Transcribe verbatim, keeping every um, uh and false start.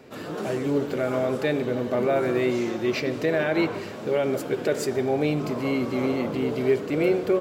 Agli ultra novantenni, per non parlare dei, dei centenari, dovranno aspettarsi dei momenti di, di, di divertimento